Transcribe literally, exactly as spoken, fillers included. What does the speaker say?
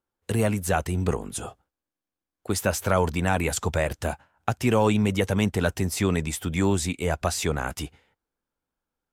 realizzate in bronzo. Questa straordinaria scoperta attirò immediatamente l'attenzione di studiosi e appassionati.